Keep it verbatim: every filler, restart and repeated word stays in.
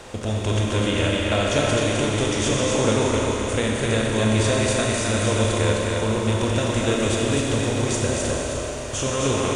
Punto tuttavia, al centro di tutto ci sono ora loro, Frank e Antonisa e Stanislas Lobotka, colonne importanti dello strumento conquistato. Sono loro